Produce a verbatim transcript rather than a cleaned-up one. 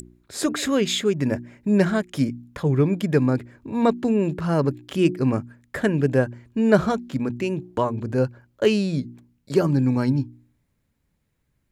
ꯁꯨꯛꯁꯣꯏ-ꯁꯣꯏꯗꯅ ꯅꯍꯥꯛꯀꯤ ꯊꯧꯔꯝꯒꯤꯗꯃꯛ ꯃꯄꯨꯡ ꯐꯥꯕ ꯀꯦꯛ ꯑꯃ ꯈꯟꯕꯗ ꯅꯍꯥꯛꯀꯤ ꯃꯇꯦꯡ ꯄꯥꯡꯕꯗ ꯑꯩ ꯌꯥꯝꯅ ꯅꯨꯡꯉꯥꯏꯅꯤ꯫